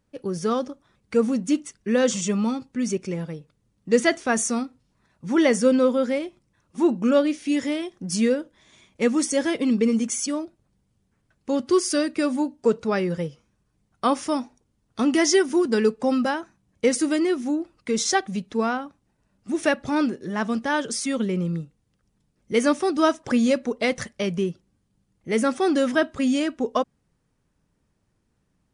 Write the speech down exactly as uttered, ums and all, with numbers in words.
aux ordres que vous dicte leur jugement plus éclairé. De cette façon, vous les honorerez, vous glorifierez Dieu et vous serez une bénédiction pour tous ceux que vous côtoierez. Enfants, engagez-vous dans le combat et souvenez-vous que chaque victoire vous fait prendre l'avantage sur l'ennemi. Les enfants doivent prier pour être aidés. Les enfants devraient prier pour obtenir